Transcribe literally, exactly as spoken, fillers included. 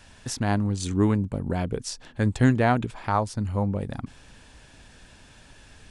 This man was ruined by rabbits and turned out of house and home by them.